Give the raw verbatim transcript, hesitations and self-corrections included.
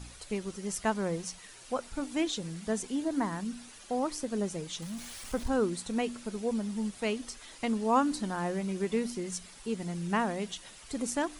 to be able to discover is, what provision does either man or civilization propose to make for the woman whom fate and wanton irony reduces, even in marriage, to the self